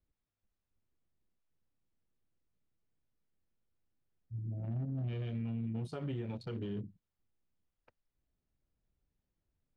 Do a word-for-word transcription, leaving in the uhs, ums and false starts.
Não, é, não, não sabia, não sabia.